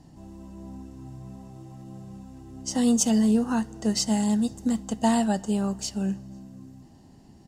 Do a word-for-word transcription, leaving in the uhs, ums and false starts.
Sain selle juhatuse mitmete päevade jooksul.